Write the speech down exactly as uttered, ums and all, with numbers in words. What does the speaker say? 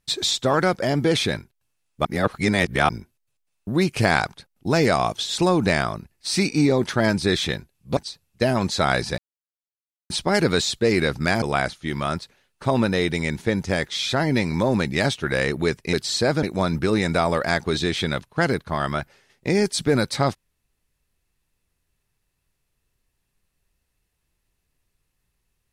Startup Ambition. Recapped. Layoffs, slowdown, C E O transition, but downsizing. In spite of a spate of mad last few months, culminating in FinTech's shining moment yesterday with its seventy-one billion dollars acquisition of Credit Karma, it's been a tough